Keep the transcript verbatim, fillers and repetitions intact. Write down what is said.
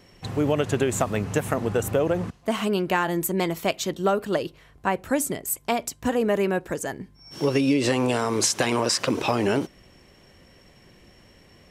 We wanted to do something different with this building. The hanging gardens are manufactured locally by prisoners at Pirimarima Prison. Well, they're using um, stainless component.